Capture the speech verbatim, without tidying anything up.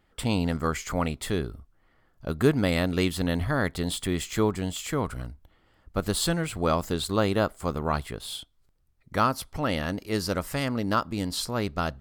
fourteen and verse twenty-two. A good man leaves an inheritance to his children's children, but the sinner's wealth is laid up for the righteous. God's plan is that a family not be enslaved by